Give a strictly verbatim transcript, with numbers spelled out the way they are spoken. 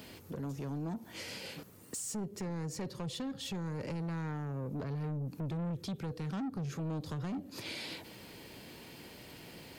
de l'environnement. Cette, cette recherche, elle a, elle a eu de multiples terrains que je vous montrerai.